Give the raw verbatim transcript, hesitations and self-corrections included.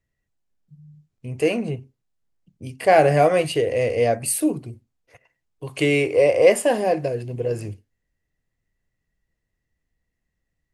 Entende? E, cara, realmente é, é absurdo. Porque é essa é a realidade no Brasil.